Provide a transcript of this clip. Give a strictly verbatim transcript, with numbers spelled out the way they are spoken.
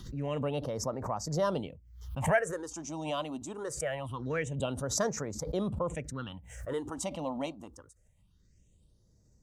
you want to bring a case, let me cross-examine you. The threat is that Mister Giuliani would do to Miz Daniels what lawyers have done for centuries to imperfect women, and in particular rape victims.